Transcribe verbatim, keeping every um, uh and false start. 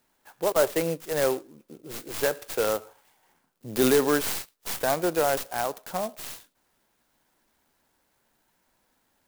Well, I think, you know, Zepta delivers standardized outcomes